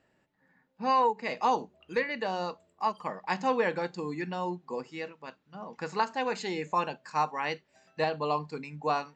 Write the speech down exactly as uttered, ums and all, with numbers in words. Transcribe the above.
Okay. Oh, literally the okay. I thought we were going to, you know, go here, but no. Because last time we actually found a cup, right? That belonged to Ningguang.